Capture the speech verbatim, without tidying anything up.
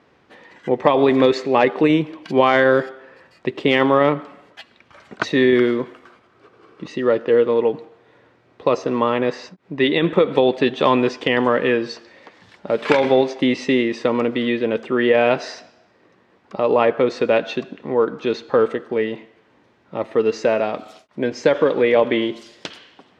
We'll probably most likely wire the camera to, you see right there the little plus and minus. The input voltage on this camera is uh, twelve volts D C, so I'm going to be using a three S uh, LiPo, so that should work just perfectly uh, for the setup. And then separately I'll be